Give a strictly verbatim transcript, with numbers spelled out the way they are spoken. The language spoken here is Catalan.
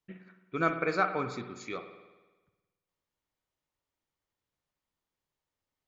d'una empresa o institució.